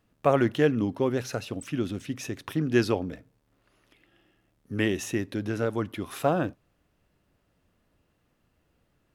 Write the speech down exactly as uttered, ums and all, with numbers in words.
par lequel nos conversations philosophiques s'expriment désormais. Mais cette désinvolture feinte